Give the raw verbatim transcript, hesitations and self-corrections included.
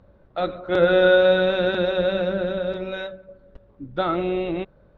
अकल दंग